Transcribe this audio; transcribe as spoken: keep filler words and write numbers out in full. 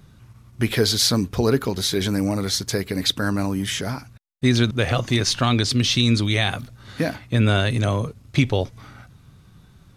because of some political decision. They wanted us to take an experimental use shot. These are the healthiest, strongest machines we have. Yeah. In the, you know, people.